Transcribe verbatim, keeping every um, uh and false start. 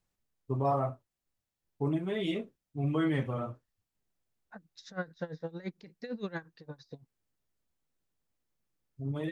दोबारा पुणे में, ये मुंबई में पड़ा। अच्छा अच्छा अच्छा, लाइक कितने दूर है आपके घर से? मुंबई